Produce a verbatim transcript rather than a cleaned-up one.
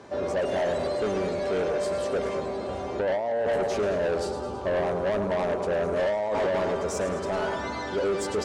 It was like having a premium cable subscription, where all of the channels are on one monitor and they're all going at the same time. It's just